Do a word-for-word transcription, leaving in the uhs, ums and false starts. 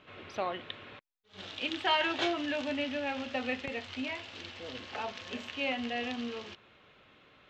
Salt. इन सारों को हम लोगों ने जो है वो तवे पे रख दिया। अब इसके अंदर हम लोग